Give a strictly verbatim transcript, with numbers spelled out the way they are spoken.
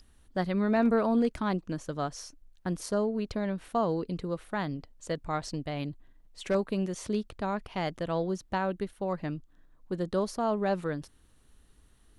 Let him remember only kindness of us, and so we turn a foe into a friend, said Parson Bain, stroking the sleek dark head that always bowed before him with a docile reverence.